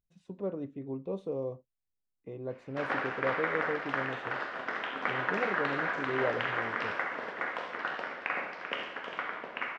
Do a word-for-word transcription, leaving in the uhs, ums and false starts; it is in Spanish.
es súper dificultoso el accionar psicoterapéutico, no sé. Eh, ¿Qué me recomendás que le diga a los médicos?